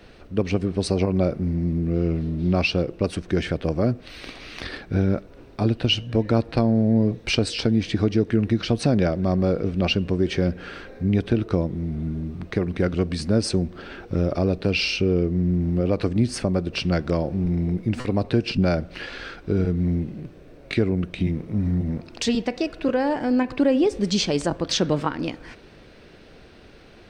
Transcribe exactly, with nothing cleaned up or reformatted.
dobrze wyposażone nasze placówki oświatowe, ale też bogatą przestrzeń, jeśli chodzi o kierunki kształcenia. Mamy w naszym powiecie nie tylko kierunki agrobiznesu, ale też ratownictwa medycznego, informatyczne, kierunki. Czyli takie, które, na które jest dzisiaj zapotrzebowanie.